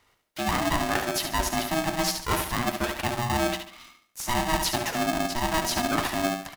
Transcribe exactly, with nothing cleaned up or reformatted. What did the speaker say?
Die anderen wollten zuerst nicht von Gewicht auffahren, wohlgewohnt, selber zu tun, selber zu machen.